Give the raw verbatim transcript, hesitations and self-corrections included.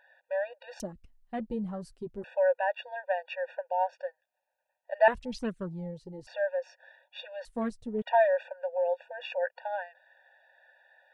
Mary Dusak had been housekeeper for a bachelor rancher from Boston, and after several years in his service, she was forced to retire from the world for a short time.